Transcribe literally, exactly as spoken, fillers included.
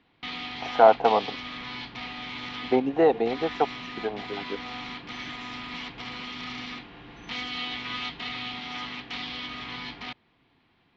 Çıkartamadım. Beni de, beni de çok düşündürdü.